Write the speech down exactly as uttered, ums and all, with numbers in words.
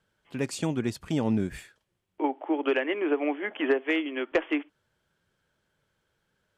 L'action de l'esprit en eux. Au cours de l'année, nous avons vu qu'ils avaient une perception